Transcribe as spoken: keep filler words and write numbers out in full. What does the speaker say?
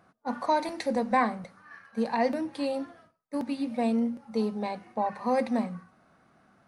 According to the band, the album came to be when they met Bob Herdman.